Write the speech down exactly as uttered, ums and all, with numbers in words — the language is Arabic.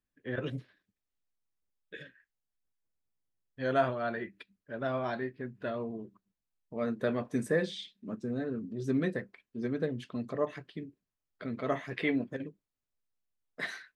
يا ل يا لهوي عليك، يا لهوي عليك أنت و وأنت ما بتنساش، ما بتنساش بذمتك، بذمتك مش كان قرار حكيم؟ كان قرار حكيم وحلو.